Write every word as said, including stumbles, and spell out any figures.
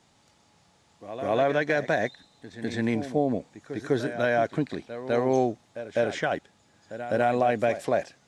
Righto, they go back, it's an, it's an informal, because they are crinkly. They're all out of shape. They don't lay back flat.